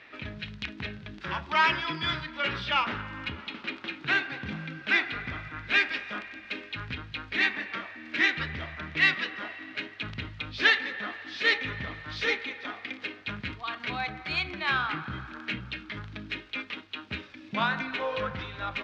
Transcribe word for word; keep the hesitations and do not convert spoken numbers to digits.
A brand new musical shop. Live it up, live it up, live it up. Give it up, give it up, give it up. Shake it up, shake it up, shake it up. One more dinner. One more dinner for